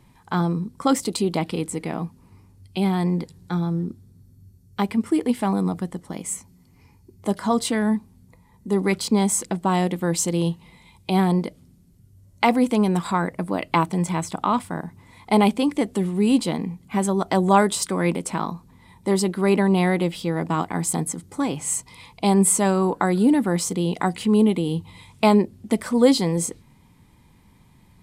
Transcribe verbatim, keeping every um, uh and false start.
um, close to two decades ago. And um, I completely fell in love with the place. The culture, the richness of biodiversity, and everything in the heart of what Athens has to offer. And I think that the region has a, a large story to tell. There's a greater narrative here about our sense of place. And so our university, our community, and the collisions